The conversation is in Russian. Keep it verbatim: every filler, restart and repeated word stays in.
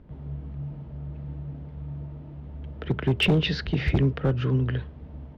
приключенческий фильм про джунгли